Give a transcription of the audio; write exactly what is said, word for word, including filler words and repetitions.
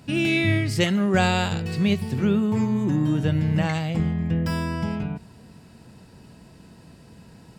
ears and rocked me through the night.